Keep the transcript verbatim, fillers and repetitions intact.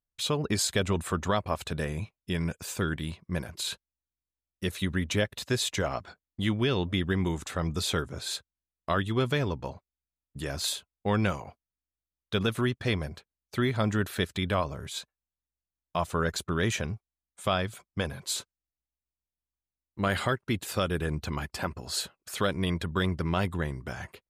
parcel is scheduled for drop-off today in thirty minutes. If you reject this job, you will be removed from the service. Are you available? Yes or no? Delivery payment, three hundred fifty dollars. Offer expiration, five minutes. My heartbeat thudded into my temples, threatening to bring the migraine back.